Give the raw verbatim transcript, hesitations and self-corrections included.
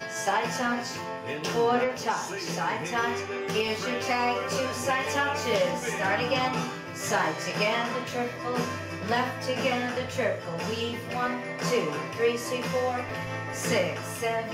Side touch, quarter touch, side touch. Here's your tag, two side touches. Start again, side together, triple, left together, triple. Weave one, two, three, three, four, six, seven.